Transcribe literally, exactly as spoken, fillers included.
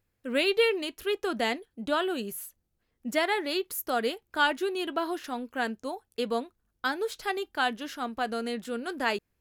রেইডের নেতৃত্ব দেন ডলোইস, যারা রেইড স্তরে কার্যনির্বাহ সংক্রান্ত এবং আনুষ্ঠানিক কার্য সম্পাদনের জন্য দায়ী।